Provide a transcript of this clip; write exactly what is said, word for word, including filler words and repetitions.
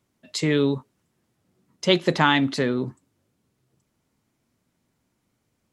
to take the time to